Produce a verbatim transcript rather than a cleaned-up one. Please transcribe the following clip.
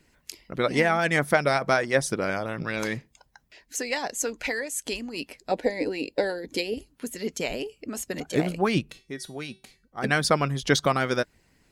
I'd be like, yeah, I only found out about it yesterday. I don't really. So yeah, so Paris Game Week apparently, or day? Was it a day? It must have been a day. It was week. It's week. I know someone who's just gone over there.